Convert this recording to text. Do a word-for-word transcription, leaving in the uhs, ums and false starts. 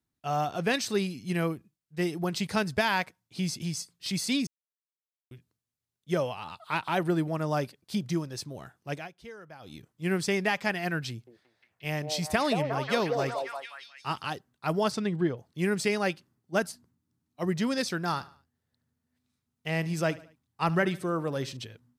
uh, eventually, you know, they, when she comes back, he's, he's, she sees, yo, I, I really want to like keep doing this more. Like, I care about you. You know what I'm saying? That kind of energy. And she's telling him like, yo, like, I, I, I want something real. You know what I'm saying? Like, let's, are we doing this or not? And he's like, I'm ready for a relationship.